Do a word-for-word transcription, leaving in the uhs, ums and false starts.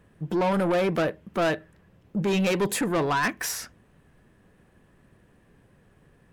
blown away, but but being able to relax